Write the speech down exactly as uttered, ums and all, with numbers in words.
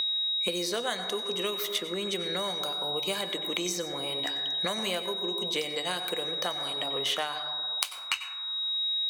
Erizooba nitukugira obufuki bwingi munonga oburi aha digurizi mwenda n'omuyaga ogurikugyendera aha kilomita mwenda buri shaaha.